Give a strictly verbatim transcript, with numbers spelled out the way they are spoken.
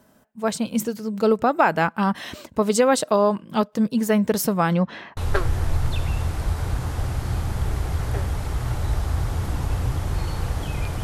właśnie Instytut Gallupa bada, a powiedziałaś o, o tym ich zainteresowaniu.